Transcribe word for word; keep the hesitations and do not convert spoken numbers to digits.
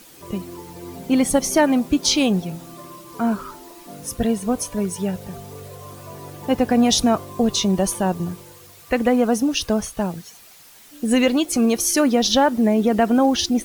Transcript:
или с овсяным печеньем. Ах, с производства изъято. Это, конечно, очень досадно. Тогда я возьму, что осталось. Заверните мне все, я жадная, я давно уж не